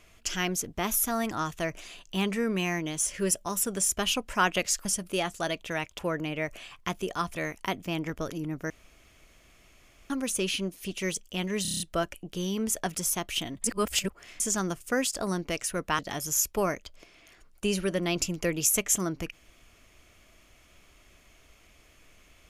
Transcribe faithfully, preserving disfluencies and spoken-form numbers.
Times best-selling author Andrew Marinis, who is also the Special Projects of the Athletic Direct Coordinator at the author at Vanderbilt University. Conversation features Andrew's book, Games of Deception. This is on the first Olympics were batted as a sport. These were the nineteen thirty-six Olympics.